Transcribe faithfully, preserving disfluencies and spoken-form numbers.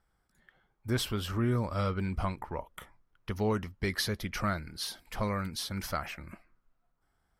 This was real urban punk rock, devoid of big city trends, tolerance and fashion.